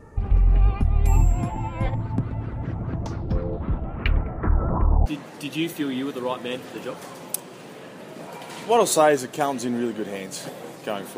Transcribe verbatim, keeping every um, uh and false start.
Did, did you feel you were the right man for the job? What I'll say is that Callum's in really good hands going forward.